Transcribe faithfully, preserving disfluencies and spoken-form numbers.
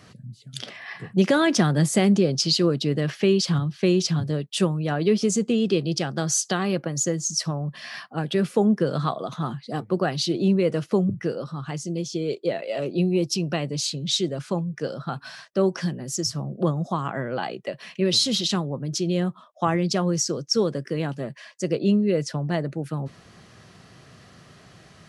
你刚刚讲的三点其实我觉得非常非常的重要，尤其是第一点你讲到 style 本身是从呃就风格好了哈，呃不管是音乐的风格哈，还是那些呃音乐敬拜的形式的风格哈，都可能是从文化而来的。因为事实上我们今天华人教会所做的各样的这个音乐崇拜的部分，